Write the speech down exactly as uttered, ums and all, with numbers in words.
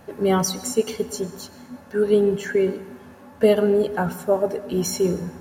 mais un succès critique, Burning Tree, permit à Ford et C E